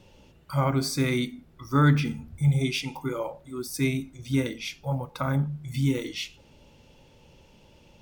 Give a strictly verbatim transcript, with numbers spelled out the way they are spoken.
how to say virgin in Haitian Creole. You will say vierge. One more time, vierge.